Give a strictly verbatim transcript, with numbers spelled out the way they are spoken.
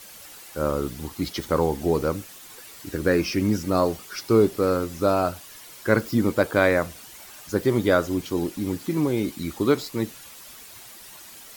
две тысячи второго года. И тогда я еще не знал, что это за картина такая. Затем я озвучивал и мультфильмы, и художественные